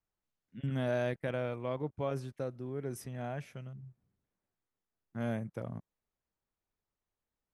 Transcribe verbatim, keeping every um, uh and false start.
É, cara, logo pós-ditadura, assim, acho, né? É, então.